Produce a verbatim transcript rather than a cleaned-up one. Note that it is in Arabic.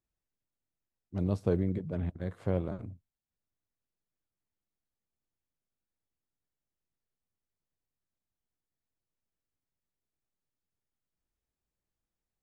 من ناس طيبين جدا هناك فعلا.